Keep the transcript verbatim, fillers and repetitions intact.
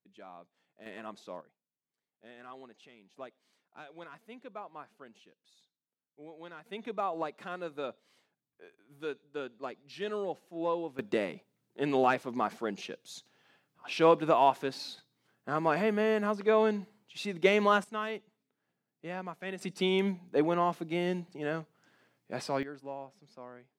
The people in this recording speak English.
Good job, and, and I'm sorry, and I want to change. Like, I, when I think about my friendships, when I think about like kind of the, the, the like general flow of a day in the life of my friendships, I show up to the office, and I'm like, hey man, how's it going? Did you see the game last night? Yeah, my fantasy team, they went off again, you know. Yeah, I saw yours lost, I'm sorry.